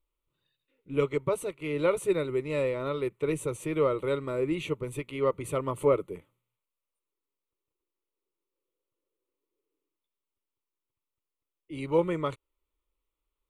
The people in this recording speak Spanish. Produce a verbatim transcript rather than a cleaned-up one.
Lo que pasa es que el Arsenal venía de ganarle tres a cero al Real Madrid. Yo pensé que iba a pisar más fuerte. Y vos me imag-